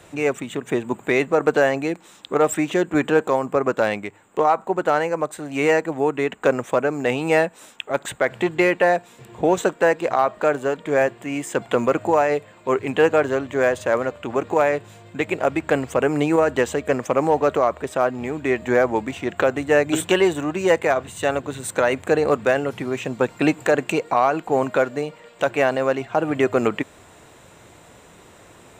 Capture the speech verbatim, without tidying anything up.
Official Facebook page पर बताएंगे और ऑफिशियल ट्विटर अकाउंट पर बताएंगे। तो आपको बताने का मकसद ये है कि वो डेट कन्फर्म नहीं है, एक्सपेक्टेड डेट है। हो सकता है कि आपका रिज़ल्ट जो है तीस सितंबर को आए और इंटर का रिज़ल्ट जो है सेवन अक्टूबर को आए, लेकिन अभी कंफर्म नहीं हुआ। जैसा ही कंफर्म होगा तो आपके साथ न्यू डेट जो है वो भी शेयर कर दी जाएगी। उसके लिए ज़रूरी है कि आप इस चैनल को सब्सक्राइब करें और बेल नोटिफिकेशन पर क्लिक करके ऑल को ऑन कर दें ताकि आने वाली हर वीडियो का नोटिफिकेशन